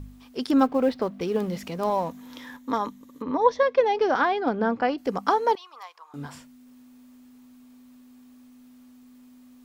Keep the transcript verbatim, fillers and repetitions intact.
行きまくる人っているんですけど、まあ申し訳ないけど、ああいうのは何回行ってもあんまり意味ないと思います。